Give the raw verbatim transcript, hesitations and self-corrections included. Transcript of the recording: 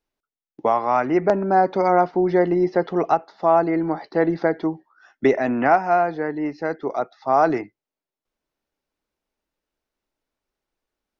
وغالبا ما تعرف جليسة الأطفال المحترفة بأنها جليسة أطفال.